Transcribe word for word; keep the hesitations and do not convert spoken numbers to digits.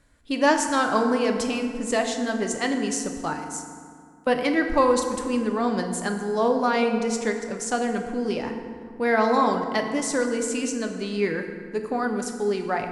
He thus not only obtained possession of his enemies' supplies, but interposed between the Romans and the low-lying district of southern Apulia, where alone, at this early season of the year, the corn was fully ripe.